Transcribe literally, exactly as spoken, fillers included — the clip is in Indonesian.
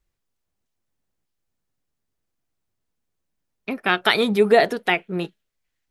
Eh, kakaknya juga tuh teknik.